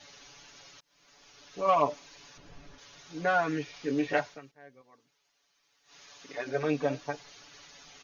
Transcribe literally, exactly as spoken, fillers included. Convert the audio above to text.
اه لا، مش مش احسن حاجه برضه. يعني زمان كان حق.